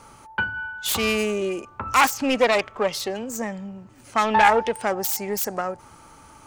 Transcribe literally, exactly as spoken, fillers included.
She asked me the right questions and found out if I was serious about